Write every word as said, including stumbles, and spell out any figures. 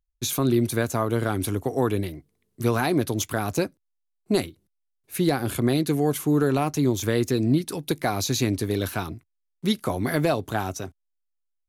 is van Liemt wethouder Ruimtelijke Ordening. Wil hij met ons praten? Nee. Via een gemeentewoordvoerder laat hij ons weten niet op de casus in te willen gaan. Wie komen er wel praten?